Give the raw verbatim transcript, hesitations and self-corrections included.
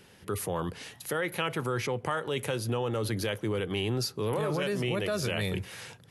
reform. It's very controversial, partly because no one knows exactly what it means. What yeah, does what that is, mean what does exactly? It mean?